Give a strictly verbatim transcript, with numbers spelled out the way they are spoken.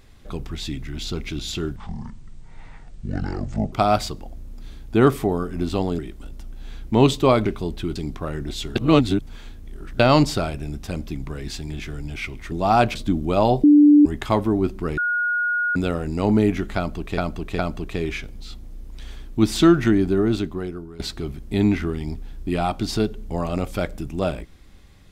procedures such as surgery whenever possible. Therefore, it is only treatment. Most dogs are critical to it prior to surgery. Your downside in attempting bracing is your initial treatment. Logics do well, recover with bracing, and there are no major complica complica complications. With surgery, there is a greater risk of injuring the opposite or unaffected leg.